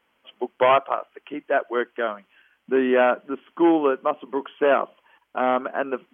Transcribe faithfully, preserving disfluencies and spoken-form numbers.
Brook Bypass to keep that work going. The uh, the school at Muswellbrook South um, and the